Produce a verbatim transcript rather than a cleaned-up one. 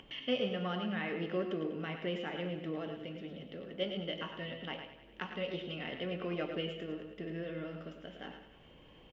then in the morning right we go to my place right then we do all the things we need to do then in the afternoon like afternoon evening right then we go your place to to do the roller coaster stuff